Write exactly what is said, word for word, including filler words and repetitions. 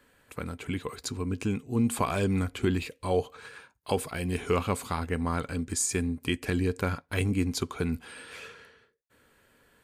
natürlich euch zu vermitteln und vor allem natürlich auch auf eine Hörerfrage mal ein bisschen detaillierter eingehen zu können.